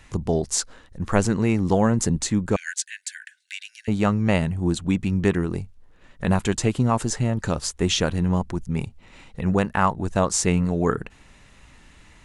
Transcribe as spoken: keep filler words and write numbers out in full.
the bolts, and presently Lawrence and two guards entered, leading in a young man who was weeping bitterly. And after taking off his handcuffs, they shut him up with me, and went out without saying a word.